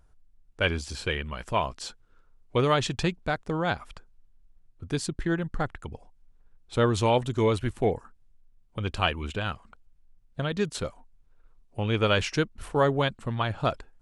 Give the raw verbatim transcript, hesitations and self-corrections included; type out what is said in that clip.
that is to say, in my thoughts, whether I should take back the raft. But this appeared impracticable, so I resolved to go as before, when the tide was down, and I did so, only that I stripped before I went from my hut